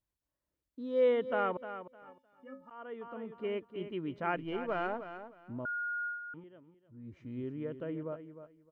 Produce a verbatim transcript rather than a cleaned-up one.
ये तावद्भारयुतं केक् इति विचार्यैव मम विशीर्यत इव।